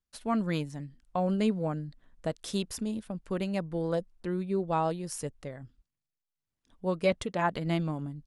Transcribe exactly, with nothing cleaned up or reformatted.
Just one reason, only one, that keeps me from putting a bullet through you while you sit there. We'll get to that in a moment.